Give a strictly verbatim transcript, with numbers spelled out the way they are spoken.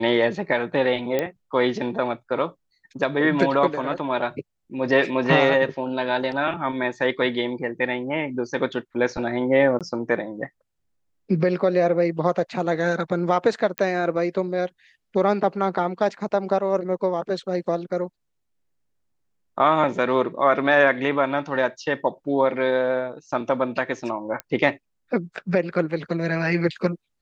नहीं, ऐसे करते रहेंगे, कोई चिंता मत करो। जब भी मूड बिल्कुल ऑफ हो ना यार। तुम्हारा, मुझे हाँ मुझे फोन लगा लेना, हम ऐसा ही कोई गेम खेलते रहेंगे, एक दूसरे को चुटकुले सुनाएंगे और सुनते रहेंगे। बिल्कुल यार भाई, बहुत अच्छा लगा यार। अपन वापस करते हैं यार भाई। तुम यार तुरंत अपना कामकाज खत्म करो और मेरे को वापस भाई कॉल करो। हाँ हाँ जरूर, और मैं अगली बार ना थोड़े अच्छे पप्पू और अ, संता बंता के सुनाऊंगा, ठीक है। बिल्कुल बिल्कुल मेरा भाई, बिल्कुल।